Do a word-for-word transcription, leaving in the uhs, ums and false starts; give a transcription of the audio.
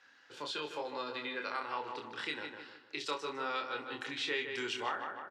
van Silvan, uh, die hij net aanhaalde te beginnen. Is dat een, uh, een, een cliché dus waar?